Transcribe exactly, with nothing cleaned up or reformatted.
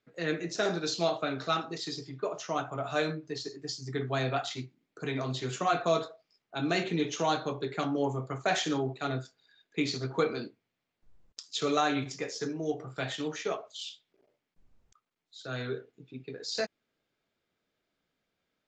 Um, in terms of the smartphone clamp, this is if you've got a tripod at home, this, this is a good way of actually putting it onto your tripod and making your tripod become more of a professional kind of piece of equipment to allow you to get some more professional shots. So if you give it a second.